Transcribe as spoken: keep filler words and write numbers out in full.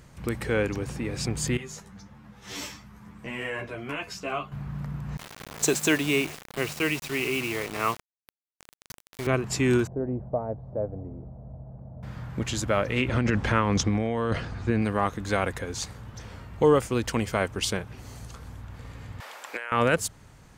We could with the S M Cs. And I'm maxed out. It's at thirty-eight or thirty-three eighty right now. I got it to thirty-five seventy, which is about eight hundred pounds more than the Rock Exoticas, or roughly twenty-five percent. Now that's